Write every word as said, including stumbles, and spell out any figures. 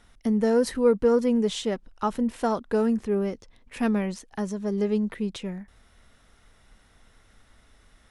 and those who were building the ship often felt going through it tremors as of a living creature.